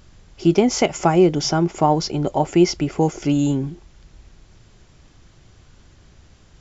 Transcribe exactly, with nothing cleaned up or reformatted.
he then set fire to some files in the office before fleeing